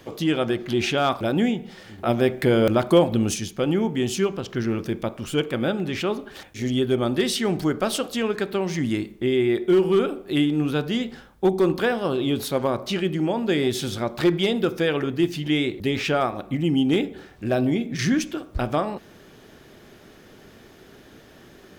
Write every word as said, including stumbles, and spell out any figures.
Sortir avec les chars la nuit, avec euh, l'accord de M. Spagnou, bien sûr, parce que je ne le fais pas tout seul quand même, des choses. Je lui ai demandé si on ne pouvait pas sortir le quatorze juillet. Et heureux, et il nous a dit, au contraire, ça va tirer du monde et ce sera très bien de faire le défilé des chars illuminés la nuit, juste avant